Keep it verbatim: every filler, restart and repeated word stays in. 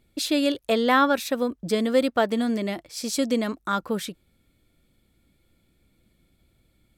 മലേഷ്യയിൽ എല്ലാ വർഷവും ജനുവരി പതിനൊന്നിന് ശിശുദിനം ആഘോഷി